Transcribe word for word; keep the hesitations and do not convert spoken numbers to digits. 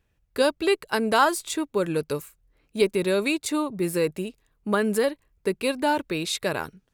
قٲپلِک انٛداز چھُ پُر لُطُف، ییٚتہِ رٲوی چھُ بِذٲتی منظر تہٕ کِردار پیش کران۔